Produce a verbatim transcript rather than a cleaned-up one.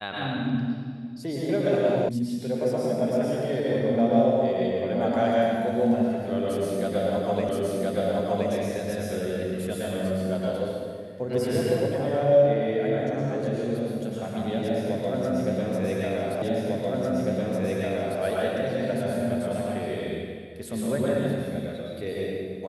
Sí, creo que si, si te lo pasas, me parece a mí que por un lado eh, el problema acá es cómo articular los sindicatos, no con los sindicatos, no con la existencia de discusión de los sindicatos. Porque si no te pones a ver, eh, hay muchos proyectos, muchas familias que controlan sindicatos hace décadas, que controlan sindicatos hace décadas. Hay, hay personas que, que son dueñas de los sindicatos, que